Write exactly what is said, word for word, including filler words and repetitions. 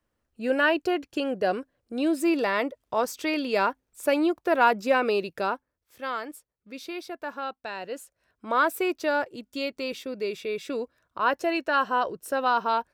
United kingdom, New Zealand, Australia, संयुक्तराज्यामेरिका, France, विशेषतः Paris, मासे च इत्येतेषु देशेषु आचरिताः उत्सवाः